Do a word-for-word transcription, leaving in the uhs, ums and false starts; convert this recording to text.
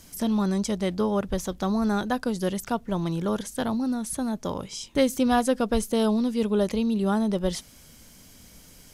să-l mănânce de două ori pe săptămână dacă își doresc ca plămânilor să rămână sănătoși. Se estimează că peste unu virgulă trei milioane de persoane